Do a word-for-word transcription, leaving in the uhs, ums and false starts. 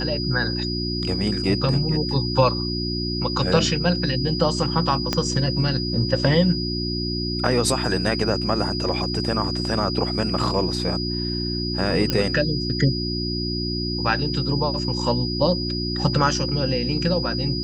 معلقه ملح جميل جدا وكمون جدا. وكزبره. ما حلو. تكترش الملح لان انت اصلا حاطط على البطاطس هناك ملح، انت فاهم. ايوه صح، لانها كده هتملح، انت لو حطيت هنا وحطيت هنا هتروح منك خالص فعلا. ها ايه انا تاني؟ بتكلم في كده. وبعدين تضربها في الخلاط، تحط معاها شويه ميه قليلين كده، وبعدين